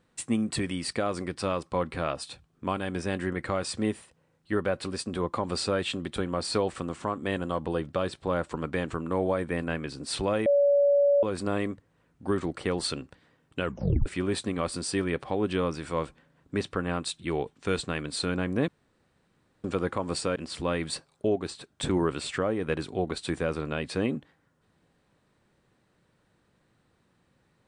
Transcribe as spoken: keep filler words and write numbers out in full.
Listening to the Scars and Guitars podcast. My name is Andrew Mackay-Smith. You're about to listen to a conversation between myself and the frontman and I believe bass player from a band from Norway. Their name is Enslaved. His name, Grutle Kelsen. Now, if you're listening, I sincerely apologise if I've mispronounced your first name and surname there. And for the conversation, Enslaved's August tour of Australia, that is August two thousand eighteen.